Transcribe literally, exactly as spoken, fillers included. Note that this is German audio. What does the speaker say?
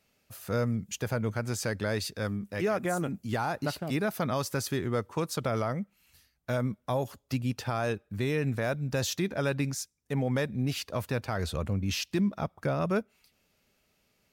Ähm, Stefan, du kannst es ja gleich ähm, ergänzen. Ja, gerne. Ja, ich gehe davon aus, dass wir über kurz oder lang ähm, auch digital wählen werden. Das steht allerdings im Moment nicht auf der Tagesordnung. Die Stimmabgabe